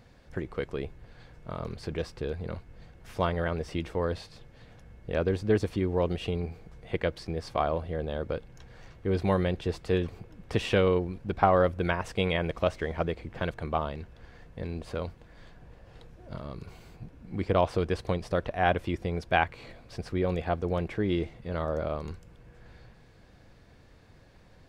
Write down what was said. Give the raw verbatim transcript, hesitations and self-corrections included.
pretty quickly. Um, so just to, you know, flying around this huge forest. Yeah, there's there's a few world machine hiccups in this file here and there, but it was more meant just to to show the power of the masking and the clustering, how they could kind of combine. And so um, we could also at this point start to add a few things back, since we only have the one tree in our um,